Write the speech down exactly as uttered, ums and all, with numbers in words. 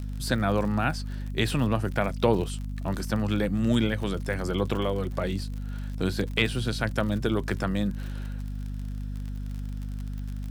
senador más, eso nos va a afectar a todos, aunque estemos le- muy lejos de Texas, del otro lado del país. Entonces, eso es exactamente lo que también